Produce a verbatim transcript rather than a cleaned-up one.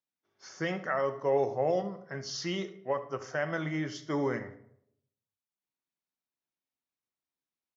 Think I'll go home and see what the family is doing.